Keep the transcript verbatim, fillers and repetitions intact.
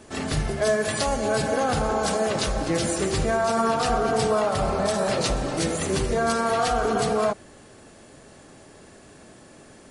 ऐसा लग रहा है जैसे प्यार हुआ है, जैसे प्यार हुआ।